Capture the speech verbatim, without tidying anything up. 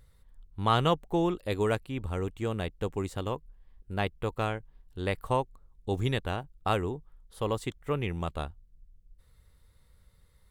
মানৱ কৌল এগৰাকী ভাৰতীয় নাট্য পৰিচালক, নাট্যকাৰ, লেখক, অভিনেতা আৰু চলচ্চিত্ৰ নিৰ্মাতা।